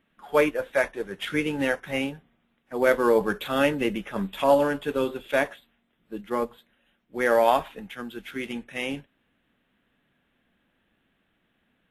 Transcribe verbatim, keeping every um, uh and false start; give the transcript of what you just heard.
quite effective at treating their pain. However, over time, they become tolerant to those effects. The drugs wear off in terms of treating pain.